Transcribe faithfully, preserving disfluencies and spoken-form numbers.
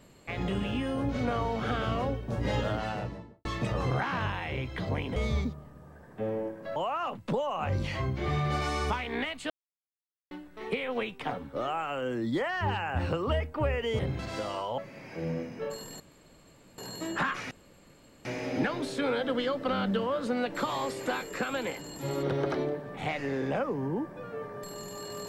And do you know how? Uh, dry cleaning. Oh, boy. Financial... Here we come. Uh, yeah, liquid in. So... Ha! No sooner do we open our doors than the calls start coming in. Hello?